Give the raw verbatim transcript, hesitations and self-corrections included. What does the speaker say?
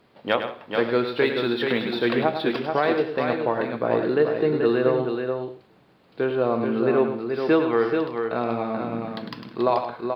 Yep. yep. That goes straight to the screen. So you have to pry the thing apart by lifting the little, the little, there's a um, little silver um, lock.